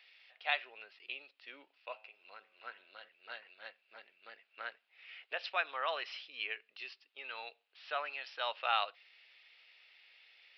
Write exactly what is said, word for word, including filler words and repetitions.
casualness into fucking money, money, money, money, money, money, money, money. That's why Marelle is here, just, you know, selling herself out.